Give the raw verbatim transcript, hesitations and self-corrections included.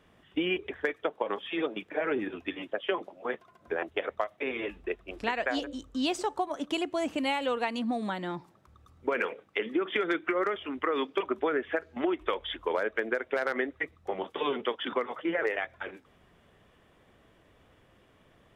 sí efectos conocidos y claros y de utilización, como es blanquear papel, desinfectar. Claro, ¿y, y eso cómo, qué le puede generar al organismo humano? Bueno, el dióxido de cloro es un producto que puede ser muy tóxico, va a depender claramente, como todo en toxicología, de la cantidad